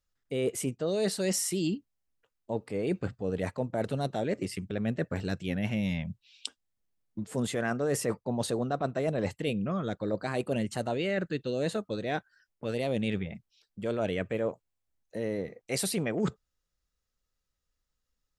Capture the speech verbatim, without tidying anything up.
Eh, si todo eso es sí, ok, pues podrías comprarte una tablet y simplemente pues la tienes en funcionando de se- como segunda pantalla en el stream, ¿no? La colocas ahí con el chat abierto y todo eso, podría, podría venir bien. Yo lo haría, pero eh, eso sí me gusta.